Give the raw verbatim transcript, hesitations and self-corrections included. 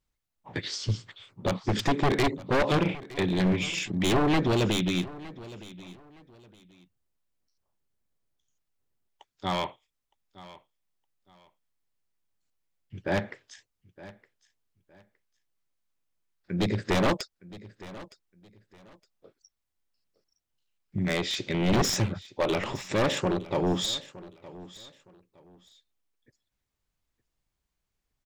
طب تفتكر ايه الطائر اللي مش بيولد ولا بيبيض؟ اه. متأكد؟ اديك اختيارات. ماشي، النسر ولا الخفاش ولا الطاووس؟